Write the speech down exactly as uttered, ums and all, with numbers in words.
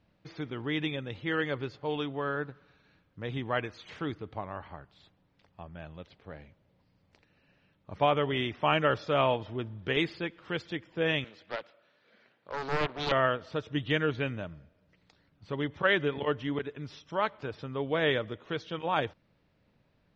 through the reading and the hearing of his holy word. May he write its truth upon our hearts. Amen. Let's pray. Oh, Father, we find ourselves with basic Christian things, but, oh Lord, we are such beginners in them. So we pray that, Lord, you would instruct us in the way of the Christian life.